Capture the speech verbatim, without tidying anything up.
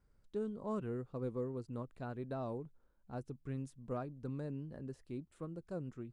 Stern order, however, was not carried out, as the prince bribed the men and escaped from the country.